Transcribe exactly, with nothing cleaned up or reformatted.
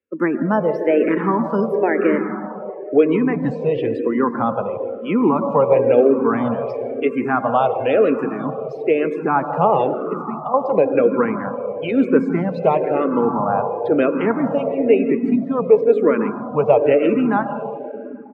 Celebrate Mother's Day at Whole Foods Market. When you make decisions for your company, you look for the no-brainers. If you have a lot of mailing to do, Stamps dot com is the ultimate no-brainer. Use the Stamps dot com mobile app to mail everything you need to keep your business running with up to eighty-nine...